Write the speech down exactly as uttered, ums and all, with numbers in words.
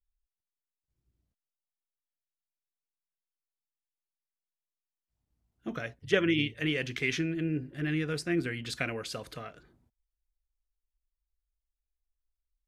Okay. Did you have any any education in in any of those things, or you just kind of were self taught?